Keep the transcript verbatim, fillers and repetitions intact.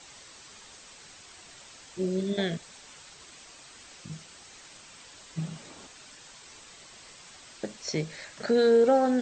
อืม그치. 그런